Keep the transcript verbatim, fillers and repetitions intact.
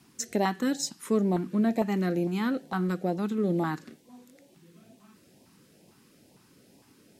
Aquests cràters formen una cadena lineal en l'equador lunar.